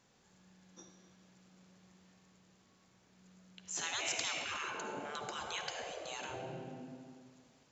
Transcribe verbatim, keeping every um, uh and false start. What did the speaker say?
Советский аппарат на планетах Венера.